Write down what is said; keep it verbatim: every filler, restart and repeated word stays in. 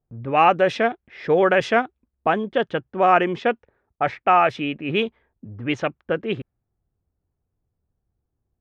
द्वादश षोडश पञ्चचत्वारिंशत् अष्टाशीतिः द्विसप्ततिः